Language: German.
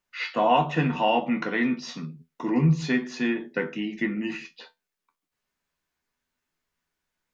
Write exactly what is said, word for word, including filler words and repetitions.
Staaten haben Grenzen, Grundsätze dagegen nicht.